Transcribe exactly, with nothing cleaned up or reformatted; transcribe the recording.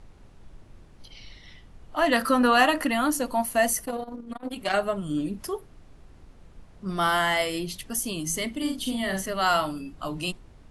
Olha, quando eu era criança, eu confesso que eu não ligava muito, mas, tipo assim, sempre tinha, sei lá, um- alguém.